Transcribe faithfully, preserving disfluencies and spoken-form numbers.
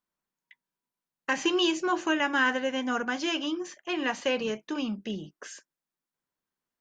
Asimismo fue la madre de Norma Jenkins en la serie Twin Peaks.